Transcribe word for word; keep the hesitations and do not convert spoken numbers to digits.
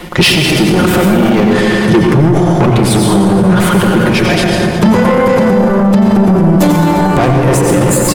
Geschichte ihrer Familie, ihr Buch und die Suche nach Friederike Specht. Bei mir ist jetzt